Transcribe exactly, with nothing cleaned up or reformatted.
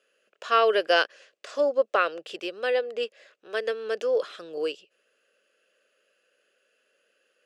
ꯐꯥꯎꯔꯒ ꯊꯧꯕ ꯄꯥꯝꯈꯤꯗꯦ ꯃꯔꯝꯗꯤ ꯃꯅꯝ ꯑꯗꯨ ꯍꯪꯒꯣꯏ꯫